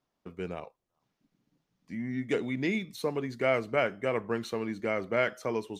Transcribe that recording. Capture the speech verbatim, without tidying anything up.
have been out. You get, we need some of these guys back. You got to bring some of these guys back. Tell us what's